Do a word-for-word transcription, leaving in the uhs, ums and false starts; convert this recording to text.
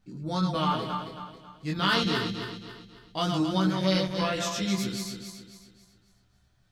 one body, united under one head, Christ Jesus.